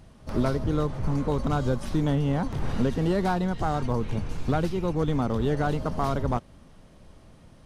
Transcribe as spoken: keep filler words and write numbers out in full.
लड़की लोग हमको उतना जचती नहीं है, लेकिन ये गाड़ी में पावर बहुत है। लड़की को गोली मारो, ये गाड़ी का पावर के बात।